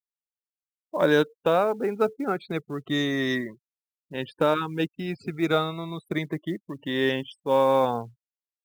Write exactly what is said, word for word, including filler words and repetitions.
Olha, tá bem desafiante, né, porque a gente tá meio que se virando nos trinta aqui, porque a gente só